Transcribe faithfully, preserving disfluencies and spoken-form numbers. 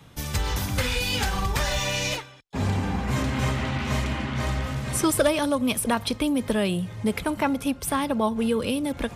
សួស្តីអស់លោកអ្នកស្ដាប់ជាទីមេត្រីនៅក្នុងកម្មវិធីផ្សាយរបស់ วี អូ เอ នៅ